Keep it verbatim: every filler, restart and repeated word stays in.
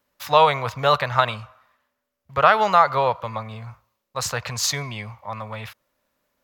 flowing with milk and honey. But I will not go up among you, lest I consume you on the way.